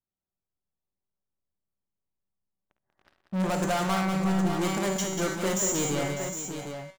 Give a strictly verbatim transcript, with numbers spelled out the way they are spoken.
Мелодрама, две тысячи четвёртая серия.